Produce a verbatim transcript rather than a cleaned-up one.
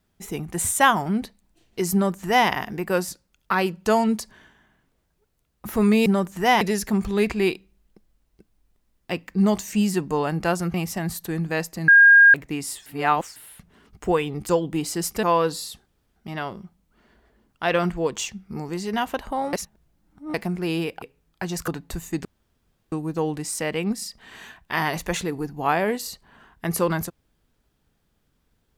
thing. The sound is not there because I don't, for me, not there. It is completely like not feasible and doesn't make sense to invest in like this Valve point Dolby system because, you know, I don't watch movies enough at home. Secondly, I just got to fiddle with all these settings, uh, especially with wires and so on and so